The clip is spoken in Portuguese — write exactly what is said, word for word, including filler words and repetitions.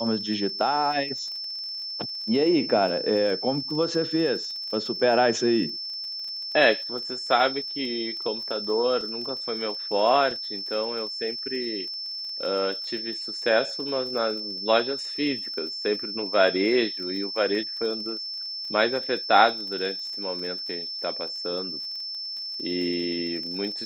digitais. E aí, cara, é, como que você fez para superar isso aí? É, que você sabe que computador nunca foi meu forte, então eu sempre ah, tive sucesso, mas nas lojas físicas, sempre no varejo, e o varejo foi um dos mais afetados durante esse momento que a gente está passando. E muitos